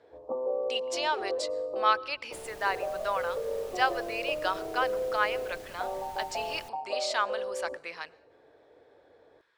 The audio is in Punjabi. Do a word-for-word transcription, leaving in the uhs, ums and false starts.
ਟੀਚਿਆਂ ਵਿੱਚ ਮਾਰਕੀਟ ਹਿੱਸੇਦਾਰੀ ਵਧਾਉਣਾ ਜਾਂ ਵਧੇਰੇ ਗਾਹਕਾਂ ਨੂੰ ਕਾਇਮ ਰੱਖਣਾ ਅਜਿਹੇ ਉਦੇਸ਼ ਸ਼ਾਮਲ ਹੋ ਸਕਦੇ ਹਨ।